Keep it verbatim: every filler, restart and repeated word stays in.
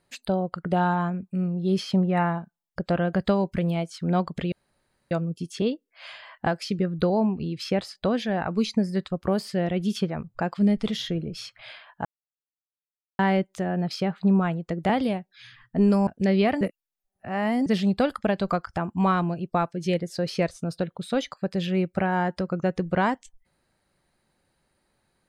что когда есть семья, которая готова принять много приемных детей к себе в дом и в сердце тоже, обычно задают вопросы родителям, как вы на это решились, это на всех внимание и так далее. Но, наверное, это же не только про то, как там мама и папа делят свое сердце на столько кусочков, это же и про то, когда ты брат,